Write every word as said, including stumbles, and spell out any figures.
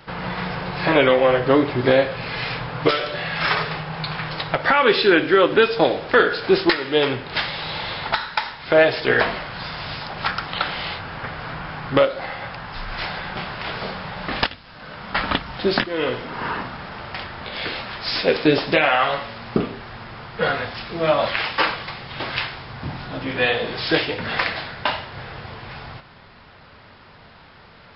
kind of don't want to go through that. But I probably should have drilled this hole first. This would have been faster. But just gonna set this down. Well, I'll do that in a second.